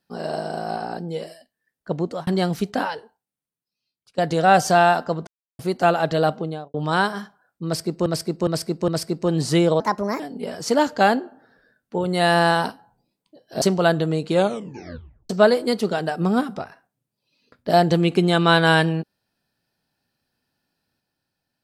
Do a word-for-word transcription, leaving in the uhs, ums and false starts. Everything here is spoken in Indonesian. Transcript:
kebutuhan yang vital. Jika dirasa kebutuhan vital adalah punya rumah, meskipun meskipun meskipun meskipun zero tabungan, ya silahkan punya kesimpulan demikian. Sebaliknya juga tidak mengapa. Dan demi kenyamanan